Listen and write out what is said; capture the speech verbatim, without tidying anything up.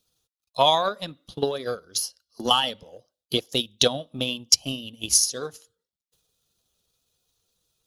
Are employers liable if they don't maintain a surf